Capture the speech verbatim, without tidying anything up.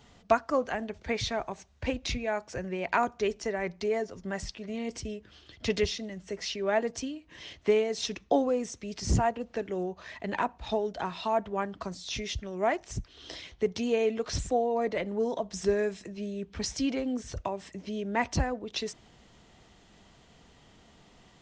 buckled under pressure of patriarchs and their outdated ideas of masculinity, tradition, and sexuality. Theirs should always be to side with the law and uphold our hard-won constitutional rights. The D A looks forward and will observe the proceedings of the matter, which is